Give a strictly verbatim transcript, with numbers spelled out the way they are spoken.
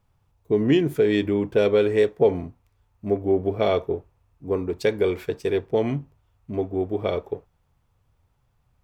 ko min fawi dow tabal he pom mo goobu haako gonɗo caggal feccere pom mo goobu haako.